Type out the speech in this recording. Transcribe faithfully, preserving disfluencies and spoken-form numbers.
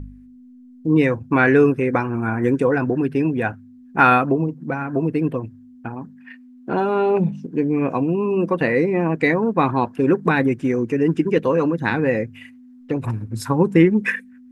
Nhiều mà lương thì bằng à, những chỗ làm bốn mươi tiếng một giờ, à, bốn mươi ba bốn mươi tiếng một tuần đó. Ờ, ông có thể ờ, kéo vào họp từ lúc ba giờ chiều cho đến chín giờ tối ông mới thả về, trong vòng sáu tiếng.